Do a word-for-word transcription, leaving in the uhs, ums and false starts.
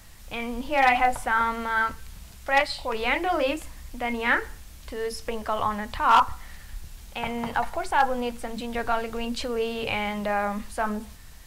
And here I have some uh, fresh coriander leaves, dhania, to sprinkle on the top. And of course I will need some ginger garlic green chili and uh, some